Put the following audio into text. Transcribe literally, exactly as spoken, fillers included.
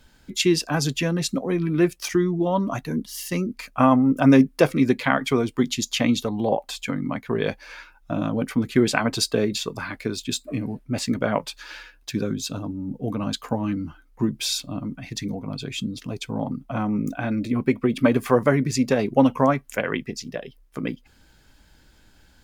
which is, as a journalist, not really lived through one, I don't think. Um, and they definitely, the character of those breaches changed a lot during my career. I uh, went from the curious amateur stage, sort of the hackers just you know messing about, to those um, organized crime groups um, hitting organizations later on. Um, and you know, a big breach made it for a very busy day. Want to cry? Very busy day for me.